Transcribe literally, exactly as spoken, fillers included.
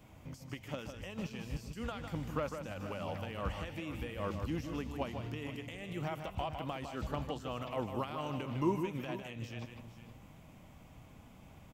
because engines do not compress that well. They are heavy, they are usually quite big, and you have to optimize your crumple zone around moving that engine